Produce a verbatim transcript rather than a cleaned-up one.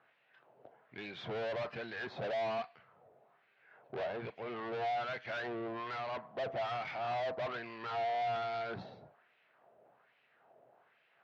من سورة الإسراء: وإذ قلنا لك إن ربك أحاط بالناس